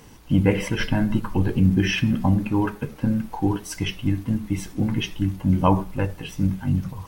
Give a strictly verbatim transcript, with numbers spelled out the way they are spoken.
Die wechselständig oder in Büschen angeordneten, kurz gestielten bis ungestielten Laubblätter sind einfach.